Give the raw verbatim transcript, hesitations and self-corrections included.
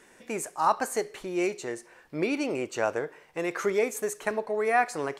These opposite pHs meeting each other, and it creates this chemical reaction. Like